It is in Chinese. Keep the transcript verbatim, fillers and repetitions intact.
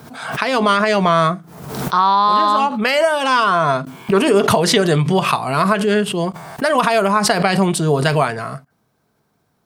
还有吗？还有吗？哦，我就说没了啦，我就有个口气有点不好，然后他就会说，那如果还有的话，下礼拜通知我再过来拿。